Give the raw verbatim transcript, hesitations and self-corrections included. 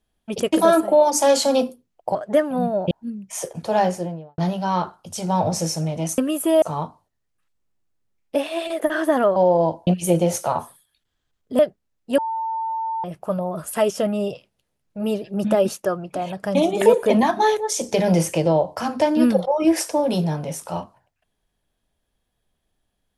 見て一ください。番こう、最初にこでう、も、うん。すトライするには何が一番おすすめです出店、か？えー、どうだろこう、お店ですか？う。レ、よ、この最初に見、見たい人みたいな感じでレミゼってよく、名前は知ってるんですけど、簡単に言うとうん。どういうストーリーなんですか？